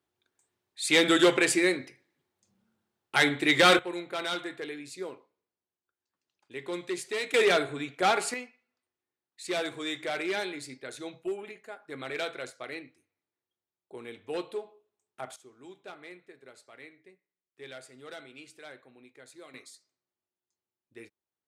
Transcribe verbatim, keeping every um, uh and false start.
siendo yo presidente, a intrigar por un canal de televisión. Le contesté que de adjudicarse, se adjudicaría en licitación pública de manera transparente, con el voto absolutamente transparente de la señora ministra de Comunicaciones.